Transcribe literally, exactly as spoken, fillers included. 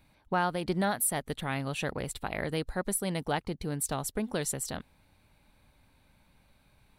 While they did not set the Triangle Shirtwaist fire, they purposely neglected to install sprinkler systems.